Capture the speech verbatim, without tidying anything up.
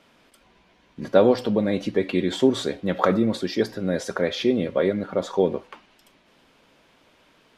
Для того чтобы найти такие ресурсы, необходимо существенное сокращение военных расходов.